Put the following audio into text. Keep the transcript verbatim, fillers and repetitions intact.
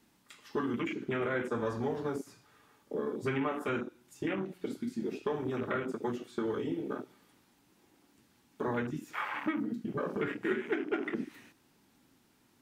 В школе ведущих мне нравится возможность заниматься тем в перспективе, что мне нравится больше всего, именно проводить.